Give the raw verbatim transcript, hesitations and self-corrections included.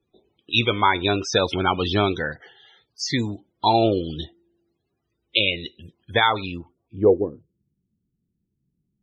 even my young self when I was younger, to own and value your worth.